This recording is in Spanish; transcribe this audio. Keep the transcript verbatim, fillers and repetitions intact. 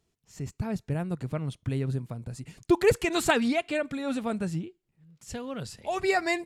Se estaba esperando que fueran los playoffs en Fantasy. ¿Tú crees que no sabía que eran playoffs de Fantasy? Seguro sí. Obviamente